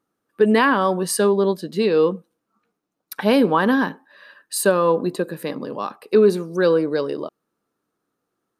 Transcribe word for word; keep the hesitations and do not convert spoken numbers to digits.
But now with so little to do, hey, why not? So we took a family walk. It was really, really lovely.